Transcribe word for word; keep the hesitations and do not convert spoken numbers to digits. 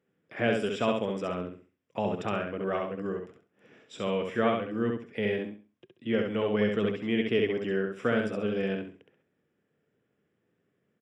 has their cell phones on all the time when we're out in a group. So if you're out in a group and you have no way of really communicating with your friends other than